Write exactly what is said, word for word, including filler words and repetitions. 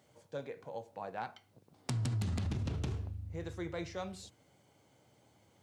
Don't get put off by that. Hear the free bass drums?